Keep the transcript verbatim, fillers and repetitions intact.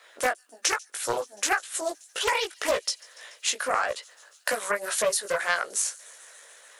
"That dreadful, dreadful plague pit!" she cried, covering her face with her hands.